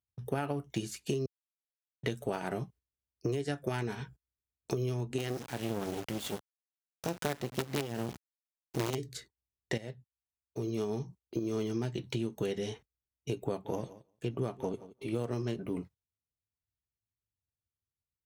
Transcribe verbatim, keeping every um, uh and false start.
kwako tic ki tekwaro ngec akwana onyo gin aryo-ni ducu ka kati ki diro ngec tek onyo nyonyo ma kitiyo kwede i gwoko ki dwoko yoto me dul.